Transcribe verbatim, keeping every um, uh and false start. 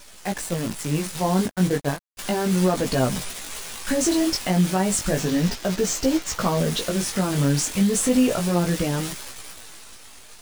Excellencies Von Underduck and Rub-a-Dub, President and Vice President of the States College of Astronomers in the city of Rotterdam,